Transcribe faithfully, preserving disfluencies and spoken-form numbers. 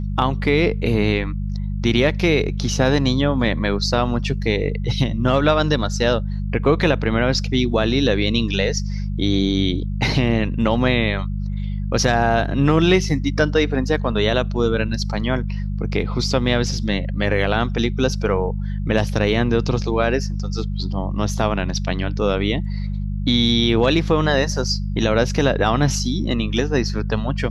Aunque eh, diría que quizá de niño me, me gustaba mucho que no hablaban demasiado. Recuerdo que la primera vez que vi Wall-E la vi en inglés y no me... O sea, no le sentí tanta diferencia cuando ya la pude ver en español, porque justo a mí a veces me, me regalaban películas, pero me las traían de otros lugares, entonces pues no, no estaban en español todavía. Y Wall-E fue una de esas, y la verdad es que la- aún así en inglés la disfruté mucho.